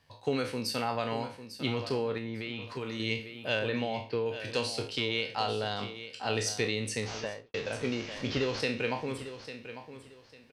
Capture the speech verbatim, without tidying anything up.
come funzionavano, come funzionavano i motori, i veicoli, i veicoli eh, le moto, eh, piuttosto che al, all'esperienza in sé, eccetera. Quindi mi chiedevo sempre, ma come, mi chiedevo sempre, ma come